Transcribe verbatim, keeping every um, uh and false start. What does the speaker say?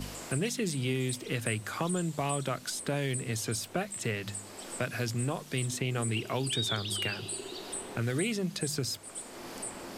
And this is used if a common bile duct stone is suspected but has not been seen on the ultrasound scan. And the reason to suspect